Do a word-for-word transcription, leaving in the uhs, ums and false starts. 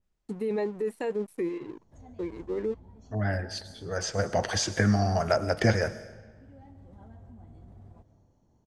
qui démane de ça, donc c'est c'est rigolo. Ouais, c'est ouais, c'est vrai. Bon, après, c'est tellement. La, la Terre est